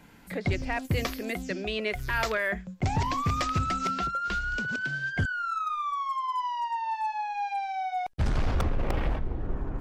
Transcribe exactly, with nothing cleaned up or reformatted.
Cause you tapped into misdemeanors hour.